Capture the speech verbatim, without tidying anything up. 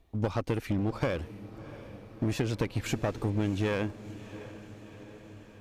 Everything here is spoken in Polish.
bohater filmu Her. Myślę, że takich przypadków będzie